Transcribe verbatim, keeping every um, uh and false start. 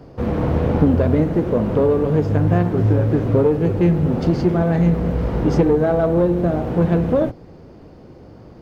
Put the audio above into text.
juntamente con todos los estandartes. Por eso es que es muchísima la gente y se le da la vuelta pues al pueblo.